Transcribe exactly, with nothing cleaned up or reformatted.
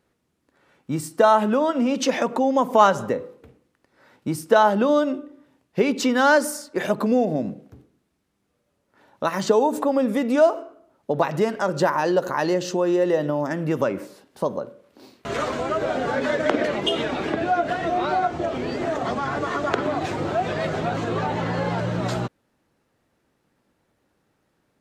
يستاهلون هيك حكومة فاسدة، يستاهلون هيك ناس يحكموهم. راح اشوفكم الفيديو وبعدين ارجع اعلق عليه شوية لانه عندي ضيف. تفضل.